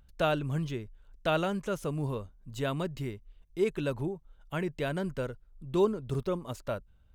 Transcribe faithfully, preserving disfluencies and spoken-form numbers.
ताल म्हणजे तालांचा समूह ज्यामध्ये एक लघु आणि त्यानंतर दोन धृतम असतात.